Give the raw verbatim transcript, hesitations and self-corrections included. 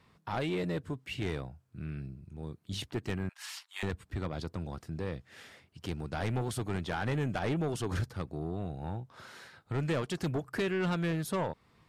아이엔에프피예요. 음, 뭐 이십 대 때는 이엔에프피가 맞았던 것 같은데 이게 뭐 나이 먹어서 그런지 아내는 나이 먹어서 그렇다고. 어? 그런데 어쨌든 목회를 하면서